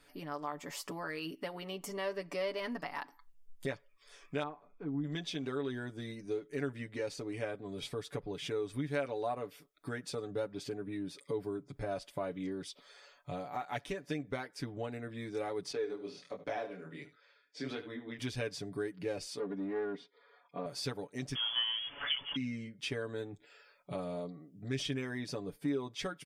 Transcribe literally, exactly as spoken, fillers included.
you know, larger story that we need to know the good and the bad. Yeah. Now, we mentioned earlier the, the interview guests that we had on those first couple of shows. We've had a lot of great Southern Baptist interviews over the past five years. Uh, I, I can't think back to one interview that I would say that was a bad interview. Seems like we, we just had some great guests over the years, uh, several entity chairmen, um, missionaries on the field, church